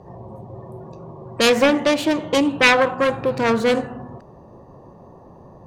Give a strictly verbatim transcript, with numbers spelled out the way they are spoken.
Presentation in PowerPoint two thousand